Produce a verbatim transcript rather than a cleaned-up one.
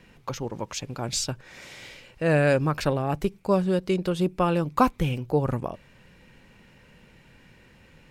survoksen kanssa. Öö, maksalaatikkoa syötiin tosi paljon, kateenkorva.